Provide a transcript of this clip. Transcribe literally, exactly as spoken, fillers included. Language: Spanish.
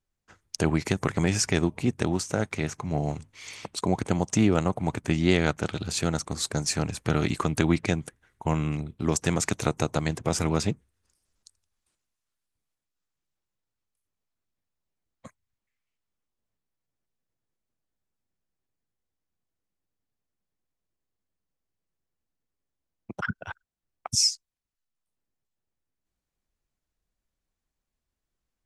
The Wicked, porque me dices que Duki te gusta, que es como, pues como que te motiva, ¿no? Como que te llega, te relacionas con sus canciones, pero y con The Weeknd, con los temas que trata, ¿también te pasa algo así? S-